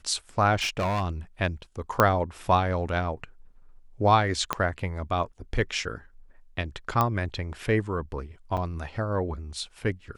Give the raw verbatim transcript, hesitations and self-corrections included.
lights flashed on, and the crowd filed out, wisecracking about the picture and commenting favorably on the heroine's figure.